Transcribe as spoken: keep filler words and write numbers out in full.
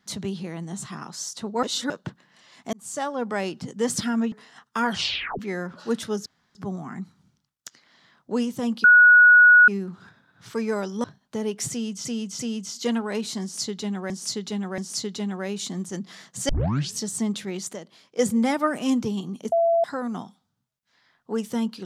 to be here in this house, to worship and celebrate this time of year, our Savior, which was born. We thank you for your love that exceeds, seeds, seeds, generations to generations to generations to generations and centuries to centuries, that is never ending. It's eternal. We thank you,